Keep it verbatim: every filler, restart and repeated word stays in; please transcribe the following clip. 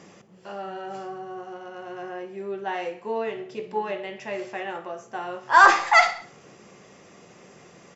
uh you like go and kaypoh and then try to find out about stuff